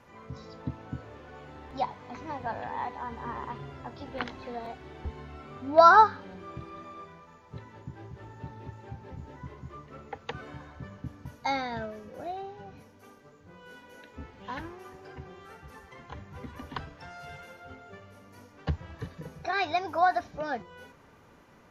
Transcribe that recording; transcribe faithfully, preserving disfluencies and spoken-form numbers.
Yeah, I think I got it right. And I, I'll keep going to it. What? Oh, where? Um. Guys, let me go at the front.